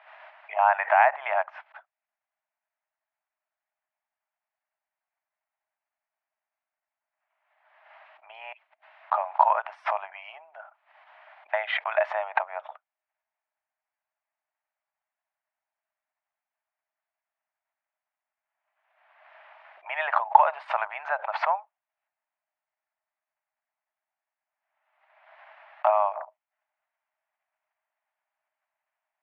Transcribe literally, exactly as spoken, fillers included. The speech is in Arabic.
يعني تعادل يا هكسب. مين كان قائد الصليبيين؟ ماشي قول اسامي طب يلا. مين اللي كان قائد الصليبيين ذات نفسهم؟ اه